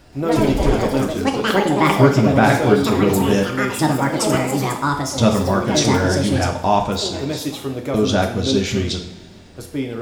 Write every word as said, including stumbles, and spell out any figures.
No, working backwards a little bit. To other markets where you have office. To other markets where you have office. Those acquisitions.